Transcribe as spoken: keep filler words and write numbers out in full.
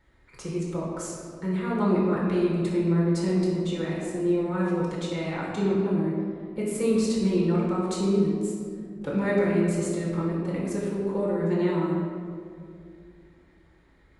to his box, and how long it might be between my return to the Duess and the arrival of the chair I do not know. It seemed to me not above two minutes, but Mowbray insisted upon it that it was a full quarter of an hour.